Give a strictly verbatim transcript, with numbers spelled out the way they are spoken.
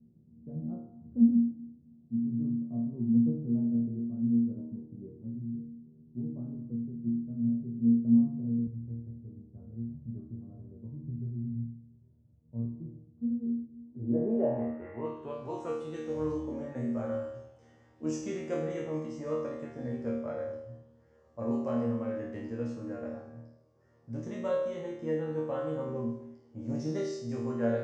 चाहे आप कहीं जो आप लोग मोटर चला करके जो पानी एक बार अपने पिए भर लीजिए, वो पानी सबसे उत्तम है। उसमें तमाम तरह के पोषक तत्व भी शामिल हैं, जो कि हमारे लिए बहुत ही ज़रूरी है। और उसके नहीं रहने पे वो तो वो सब चीज़ें तो हम लोगों को मिल नहीं पा रहा है। उसकी रिकवरी अब हम किसी और तरीके से नहीं कर पा रहे हैं और वो पानी हमारे लिए डेंजरस हो जा रहा है। दूसरी बात ये है कि अगर जो पानी हम लोग यूजलेस जो हो जा रहा है